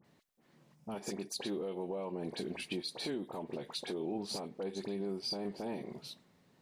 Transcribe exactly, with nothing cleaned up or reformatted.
I think it's too overwhelming to introduce two complex tools that basically do the same things.